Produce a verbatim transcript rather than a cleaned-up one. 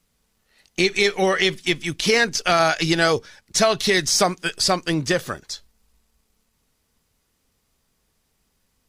If, if, or if, if you can't, uh, you know, tell kids some, something different.